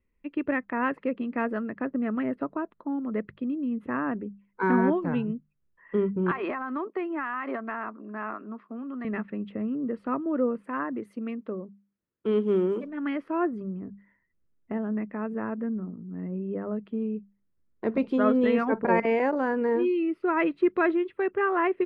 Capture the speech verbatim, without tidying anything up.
Aqui pra casa, que aqui em casa, na casa da minha mãe, é só quatro cômodos, é pequenininho, sabe? É um Ah, tá. ovinho. Uhum. Aí ela não tem área na, na, no fundo nem na frente ainda, só murou, sabe? Cimentou. E Uhum. minha mãe é sozinha. Ela não é casada, não. Aí ela que É comprar os trem pequenininho aos só pra poucos. ela, né? Isso, aí tipo, a gente foi pra lá e